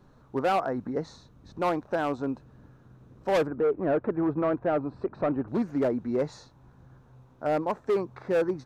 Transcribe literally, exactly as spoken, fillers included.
without A B S, it's nine thousand five and a bit, you know, it was nine thousand six hundred with the A B S. Um, I think uh, these